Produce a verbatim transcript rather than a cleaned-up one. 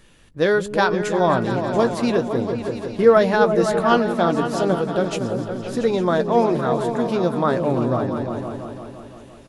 There's Captain Trelawney. What's he to think? Here I have this confounded son of a Dutchman sitting in my own house drinking of my own wine.